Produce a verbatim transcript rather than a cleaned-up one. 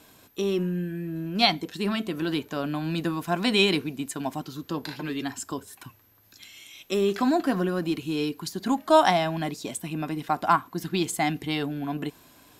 E niente, praticamente ve l'ho detto, non mi dovevo far vedere, quindi insomma ho fatto tutto un pochino di nascosto. E comunque volevo dire che questo trucco è una richiesta che mi avete fatto. Ah, questo qui è sempre un ombretto.